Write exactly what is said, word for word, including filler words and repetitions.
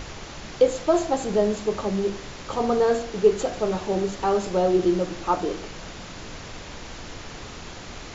Its first residents were commu- commoners evicted from their homes elsewhere within the Republic.